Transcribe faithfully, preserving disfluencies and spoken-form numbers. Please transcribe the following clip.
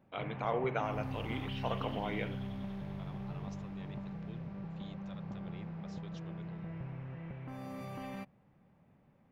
متعود على طريقة حركة معينة. انا انا اصلا يعني في البول في ثلاث تمارين بسويتش ما بينهم.